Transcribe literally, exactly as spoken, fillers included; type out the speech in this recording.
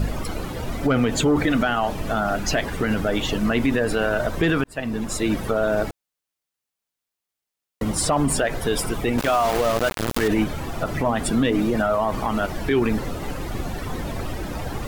when we're talking about uh, tech for innovation, maybe there's a, a bit of a tendency for in some sectors to think, oh, well, that doesn't really apply to me. You know, I'm, I'm a building